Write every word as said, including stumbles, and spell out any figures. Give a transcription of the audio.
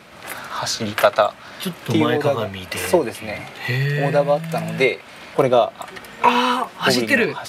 走り方ちょっと前かがみでそうですねオーダーがあったのでこれがああ走ってる